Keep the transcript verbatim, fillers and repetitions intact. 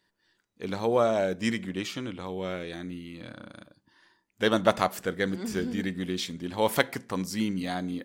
اللي هو دي ريجوليشن، اللي هو يعني دايما بتعب في ترجمة دي ريجوليشن دي، اللي هو فك التنظيم يعني،